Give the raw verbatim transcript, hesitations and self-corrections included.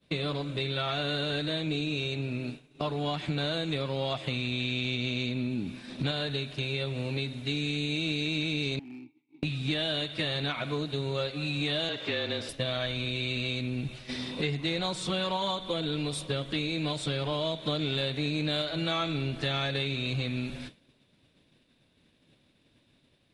رب العالمين الرحمن الرحيم مالك يوم الدين إياك نعبد وإياك نستعين اهدنا الصراط المستقيم صراط الذين أنعمت عليهم